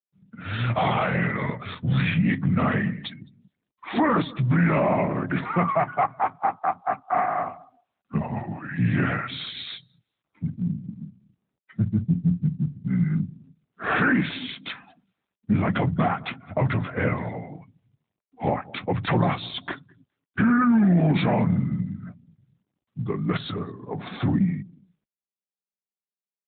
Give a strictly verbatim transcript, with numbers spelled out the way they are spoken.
I'll reignite First Blood. Oh, yes. Haste, like a bat out of hell. Heart of Tarrasque. Illusion, the lesser of three.